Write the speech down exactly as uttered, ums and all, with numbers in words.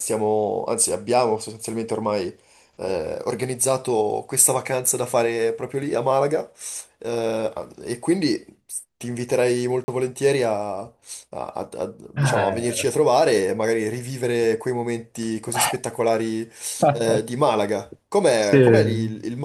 Stiamo, anzi, abbiamo sostanzialmente ormai eh, organizzato questa vacanza da fare proprio lì a Malaga, eh, e quindi ti inviterei molto volentieri a, a- a- a- diciamo, a venirci a Eh, trovare e magari rivivere quei momenti così spettacolari eh, di Malaga. Com'è, com'è lì sì. il il